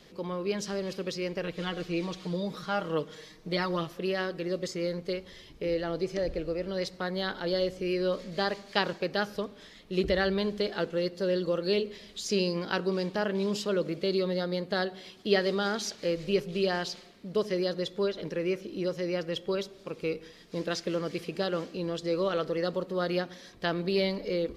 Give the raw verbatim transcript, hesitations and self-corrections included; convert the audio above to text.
Como bien sabe nuestro presidente regional, recibimos como un jarro de agua fría, querido presidente, eh, la noticia de que el Gobierno de España había decidido dar carpetazo literalmente al proyecto del Gorguel sin argumentar ni un solo criterio medioambiental y, además, eh, diez días, doce días después, entre diez y doce días después, porque mientras que lo notificaron y nos llegó a la autoridad portuaria, también eh,